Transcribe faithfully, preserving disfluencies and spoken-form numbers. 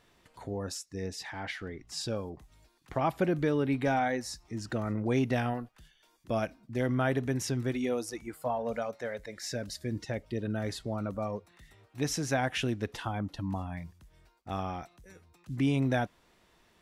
of course, this hash rate. So profitability, guys, is gone way down, but there might have been some videos that you followed out there. I think Seb's FinTech did a nice one about this is actually the time to mine, uh, being that